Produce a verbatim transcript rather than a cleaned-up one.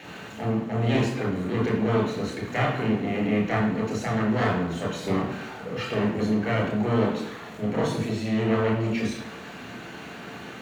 Он, он есть как бы внутри голод спектакль, и, и там это самое главное, собственно, что возникает голод не просто физиологический,